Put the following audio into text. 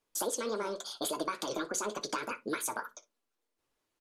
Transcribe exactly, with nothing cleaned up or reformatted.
Seismaniamaing es la debatta il Grond Cussagl capitada massa bod.